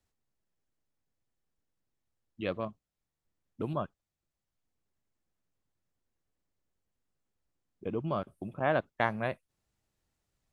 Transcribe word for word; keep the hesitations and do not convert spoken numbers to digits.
Dạ vâng, đúng rồi. Dạ đúng rồi, cũng khá là căng đấy.